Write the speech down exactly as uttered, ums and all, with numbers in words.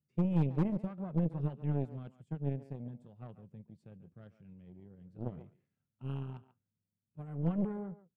team. We didn't talk about mental health nearly as much. We certainly didn't say mental health. I think we said depression maybe or anxiety. Right. Uh, but I wonder